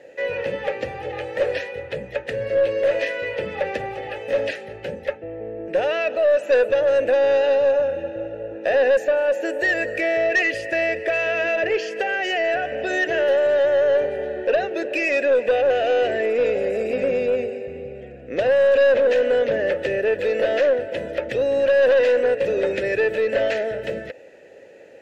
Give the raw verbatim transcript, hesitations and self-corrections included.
धागों से बांधा एहसास दिल के रिश्ते का, रिश्ता ये अपना रब की रुबाई। मैं रहूं न मैं तेरे बिना, तू रहे न तू मेरे बिना।